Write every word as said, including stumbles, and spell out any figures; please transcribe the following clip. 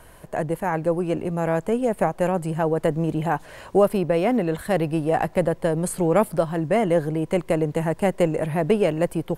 الدفاع الجوي الإماراتي في اعتراضها وتدميرها. وفي بيان للخارجية أكدت مصر رفضها البالغ لتلك الانتهاكات الإرهابية التي